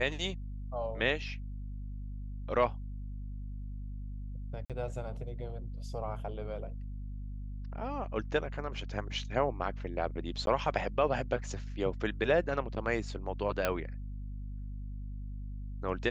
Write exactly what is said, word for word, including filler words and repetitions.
تاني. اه. ماشي. ره. انت كده زنقتني جامد بسرعة، خلي بالك. اه قلت لك انا مش هتهم مش هتهاون معاك في اللعبه دي بصراحه، بحبها وبحب اكسب فيها، وفي البلاد انا متميز في الموضوع ده قوي يعني. انا قلت